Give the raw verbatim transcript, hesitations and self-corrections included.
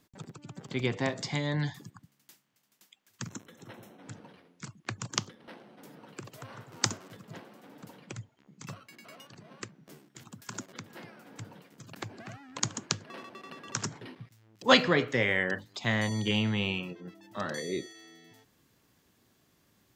to get that ten. Like right there, ten gaming. Alright.